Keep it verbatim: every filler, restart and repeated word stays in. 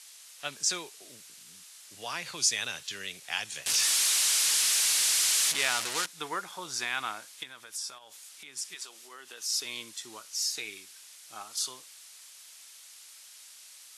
Um, so, why Hosanna during Advent? Yeah, the word the word Hosanna in of itself is is a word that's saying to what? Save. Uh, so